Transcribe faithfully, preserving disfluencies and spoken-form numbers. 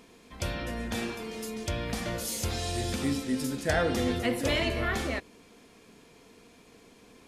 These, these are the tower games. It's Manny Pacquiao.